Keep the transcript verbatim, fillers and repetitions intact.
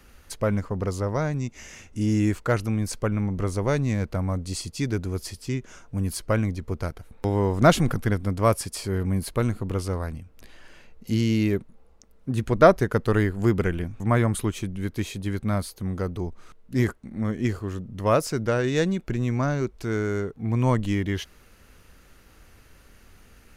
муниципальных образований, и в каждом муниципальном образовании там от десяти до двадцати муниципальных депутатов. В нашем конкретно двадцать муниципальных образований. И депутаты, которые их выбрали, в моем случае в две тысячи девятнадцатом году, их, их уже двадцать, да, и они принимают э, многие решения.